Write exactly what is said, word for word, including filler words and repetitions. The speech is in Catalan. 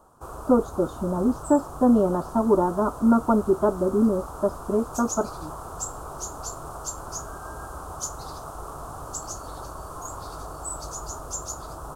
Tots dos finalistes tenien assegurada una quantitat de diners després del partit.